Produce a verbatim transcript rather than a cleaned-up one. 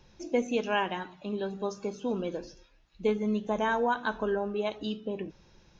Es una especie rara en los bosques húmedos, desde Nicaragua a Colombia y Perú.